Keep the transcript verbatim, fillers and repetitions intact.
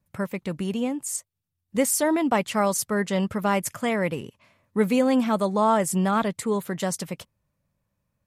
Perfect obedience? This sermon by Charles Spurgeon provides clarity, revealing how the law is not a tool for justification.